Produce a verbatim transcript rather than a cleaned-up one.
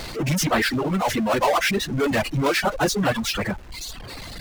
dient sie bei Schnurren auf dem Neubauabschnitt Nürnberg-Ingolstadt als Umleitungsstrecke.